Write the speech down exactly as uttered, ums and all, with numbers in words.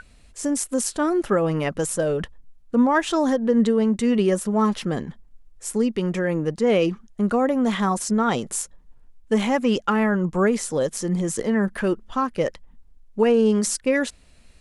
Since the stone-throwing episode, the marshal had been doing duty as watchman, sleeping during the day and guarding the house nights, the heavy iron bracelets in his inner coat pocket weighing scarce